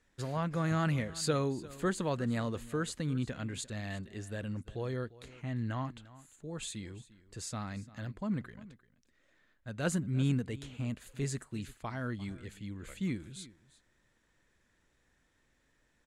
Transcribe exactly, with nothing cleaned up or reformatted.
There's a lot going on here. So, first of all, Daniela, the first thing you need to understand is that an employer cannot force you to sign an employment agreement. That doesn't mean that they can't physically fire you if you refuse.